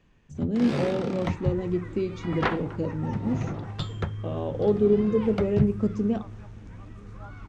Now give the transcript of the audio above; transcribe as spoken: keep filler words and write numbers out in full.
Sanırım o hoşlarına gittiği için de bırakamıyormuş. O durumda da böyle nikotini